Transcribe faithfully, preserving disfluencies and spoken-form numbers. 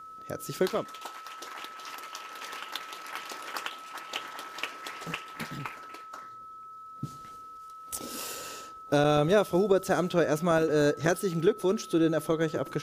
Herzlich willkommen. Ähm, ja, Frau Hubert, Herr Amthor, erstmal äh, herzlichen Glückwunsch zu den erfolgreich abgeschlossenen